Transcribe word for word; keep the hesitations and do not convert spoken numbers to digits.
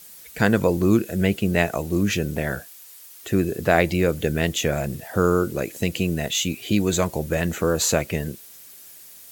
kind of allude making that allusion there to the, the idea of dementia and her like thinking that she he was Uncle Ben for a second.